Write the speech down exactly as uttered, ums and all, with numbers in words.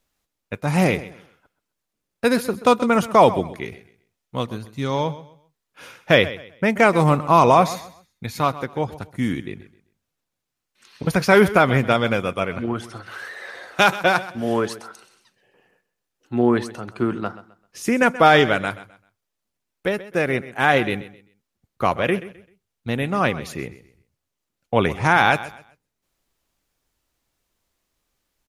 että hei, te olette menossa kaupunkiin. Mä oltiin, että joo. Hei, menkää tuohon alas, niin saatte kohta kyydin. Muistatko sä yhtään, mihin tämä menee tämä tarina? Muistan. Muistan. Muistan, kyllä. Sinä päivänä Petterin äidin kaveri meni naimisiin. Oli häät.